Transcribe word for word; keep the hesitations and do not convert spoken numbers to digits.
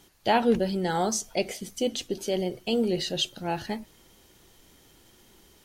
Darüber hinaus existiert speziell in englischer Sprache